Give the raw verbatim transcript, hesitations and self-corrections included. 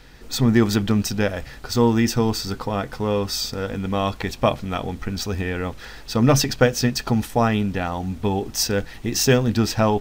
some of the others have done today, because all these horses are quite close uh, in the market, apart from that one, Princely Hero. So I'm not expecting it to come flying down, but uh, it certainly does help